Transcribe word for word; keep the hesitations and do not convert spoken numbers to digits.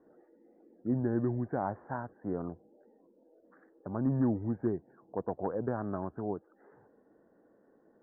ina ebe hu say asase no e ma ni nye hu say kotoko ebe announce what